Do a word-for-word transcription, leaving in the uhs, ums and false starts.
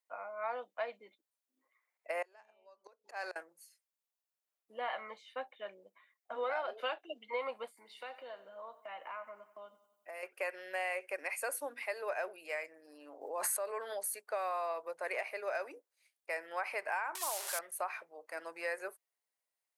عرب ايدل. آه لا هو جود تالنت. لا مش فاكره ال... هو انا اتفرجت على البرنامج بس مش فاكره اللي هو بتاع الاعمى ده خالص. آه كان كان احساسهم حلو قوي يعني، وصلوا الموسيقى بطريقه حلوه قوي. كان واحد اعمى وكان صاحبه كانوا بيعزفوا